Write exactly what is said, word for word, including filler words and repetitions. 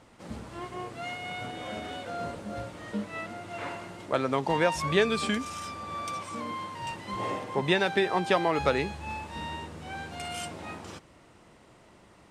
Voilà, donc on verse bien dessus pour bien napper entièrement le palais.